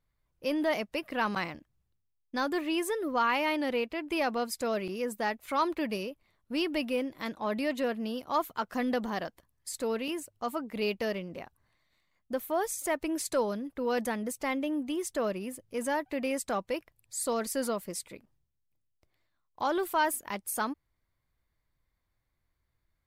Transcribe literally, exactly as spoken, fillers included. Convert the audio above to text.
in the epic Ramayana. Now the reason why I narrated the above story is that from today, we begin an audio journey of Akhanda Bharat, stories of a greater India. The first stepping stone towards understanding these stories is our today's topic, sources of history. All of us at some